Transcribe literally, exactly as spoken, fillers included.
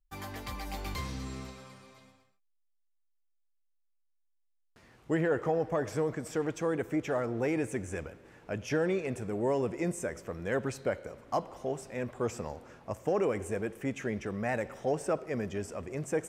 We're here at Como Park Zoo and Conservatory to feature our latest exhibit, a journey into the world of insects from their perspective, up close and personal. A photo exhibit featuring dramatic close-up images of insects